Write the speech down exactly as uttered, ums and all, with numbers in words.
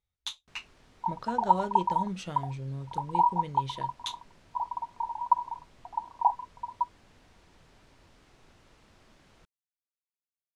mukaaga wagaitaho mushanju notunga ikumi n'ishatu.